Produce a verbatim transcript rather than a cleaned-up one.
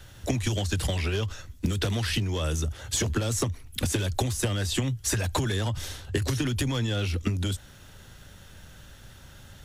concurrence étrangère, notamment chinoise. Sur place, c'est la consternation, c'est la colère. Écoutez le témoignage de...